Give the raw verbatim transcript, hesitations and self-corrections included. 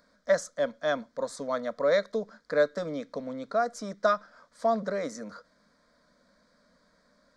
ес ем ем – просування проєкту, креативні комунікації та фандрейзинг.